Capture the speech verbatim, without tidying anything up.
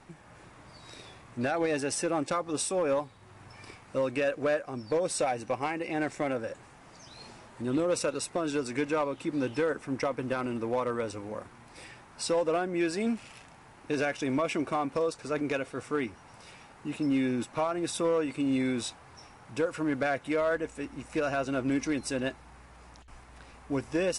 And that way, as I sit on top of the soil, it'll get wet on both sides, behind it and in front of it. And you'll notice that the sponge does a good job of keeping the dirt from dropping down into the water reservoir. Soil that I'm using is actually mushroom compost because I can get it for free. You can use potting soil, you can use dirt from your backyard if it, you feel it has enough nutrients in it. With this,